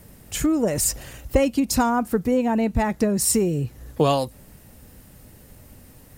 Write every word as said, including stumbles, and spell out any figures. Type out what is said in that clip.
Trulis. Thank you, Tom, for being on Impact O C. Well,